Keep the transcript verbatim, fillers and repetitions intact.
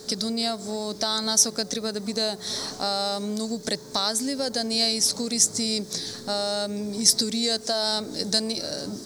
Македонија во таа насока треба да биде а, многу предпазлива, да не ја искористи а, историјата, да не,